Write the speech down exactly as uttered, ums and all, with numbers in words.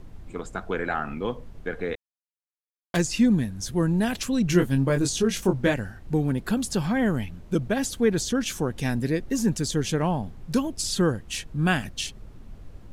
che lo sta querelando, perché as humans, we're naturally driven by the search for better. But when it comes to hiring, the best way to search for a candidate isn't to search at all. Don't search, match